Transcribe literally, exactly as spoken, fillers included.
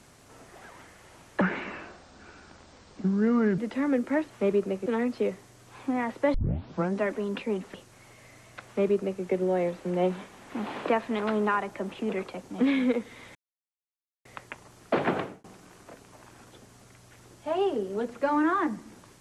You're really a determined person. Maybe you'd make it, aren't you? Yeah, especially when start being treated. Maybe you'd make a good lawyer someday. Definitely not a computer technician. Hey, what's going on?